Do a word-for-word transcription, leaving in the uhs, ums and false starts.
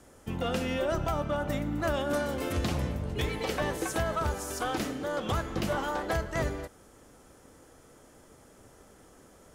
කවිය බබදින්න පිනිවැස්ස වස්සන්න මත්දහන තෙත්